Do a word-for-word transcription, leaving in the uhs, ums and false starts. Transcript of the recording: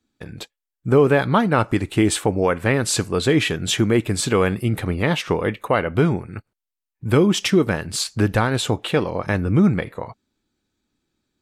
though that might not be the case for more advanced civilizations who may consider an incoming asteroid quite a boon. Those two events, the Dinosaur Killer and the Moonmaker,